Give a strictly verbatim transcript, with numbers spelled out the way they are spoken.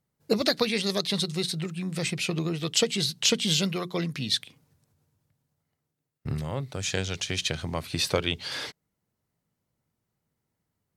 No bo tak powiedziałeś, że w dwa tysiące dwudziestym drugim właśnie przyszło do trzeci, trzeci z rzędu rok olimpijski. No, to się rzeczywiście chyba w historii